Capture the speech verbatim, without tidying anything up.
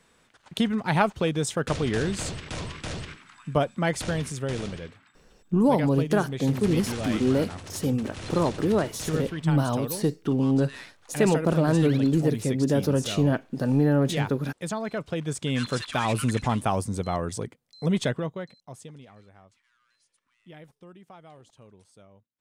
keep in, I have played this for a couple years, but my experience is very limited. L'uomo ritratto in quelle stille sembra proprio essere Mao Zedong. Stiamo parlando del leader che ha guidato la Cina dal millenovecentoquaranta. It's not like I've played this game for thousands upon thousands of hours. Like, let me check real quick. I'll see how many hours I have. Yeah, I have thirty-five hours total, so